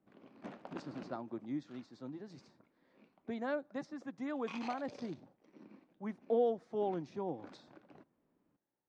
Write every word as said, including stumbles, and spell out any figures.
This doesn't sound good news for Easter Sunday, does it? But you know, this is the deal with humanity. We've all fallen short.